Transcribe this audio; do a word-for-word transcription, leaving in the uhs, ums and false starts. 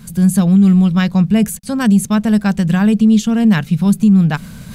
Însă unul mult mai complex, zona din spatele catedralei timișorene ar fi fost inundată.